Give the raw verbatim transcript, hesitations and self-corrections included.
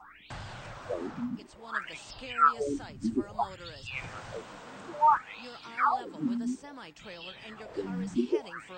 It's one of the scariest sights for a motorist. You're eye level with a semi-trailer and your car is heading for